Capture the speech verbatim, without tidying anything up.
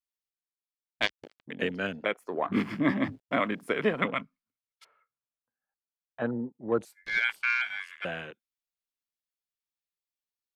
We need, Amen. That's the one. I don't need to say the other one. And what's that